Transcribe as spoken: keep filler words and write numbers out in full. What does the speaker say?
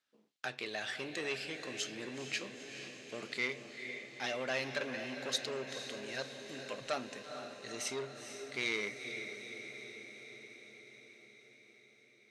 a que la gente deje de consumir mucho porque ahora entran en un costo de oportunidad importante. Es decir, que